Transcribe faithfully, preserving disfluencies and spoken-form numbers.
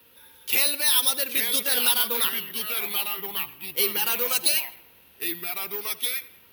খেলবে আমাদের বিদ্যুতের ম্যারাডোনা। বিদ্যুতের ম্যারাডোনা এই ম্যারাডোনাকে এই ম্যারাডোনাকে